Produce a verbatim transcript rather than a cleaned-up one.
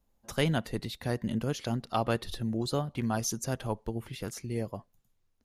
Trainertätigkeiten in Deutschland arbeitete Moser die meiste Zeit hauptberuflich als Lehrer.